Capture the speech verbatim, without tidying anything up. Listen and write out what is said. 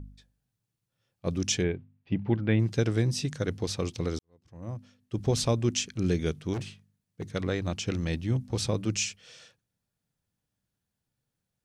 aduce tipuri de intervenții care pot să ajute la rezolvarea problemelor. Tu poți să aduci legături pe care le ai în acel mediu, poți să aduci